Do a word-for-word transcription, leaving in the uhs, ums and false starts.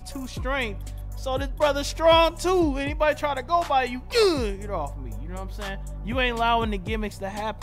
two strength. So this brother strong too. Anybody try to go by you, get off me. You know what I'm saying? You ain't allowing the gimmicks to happen.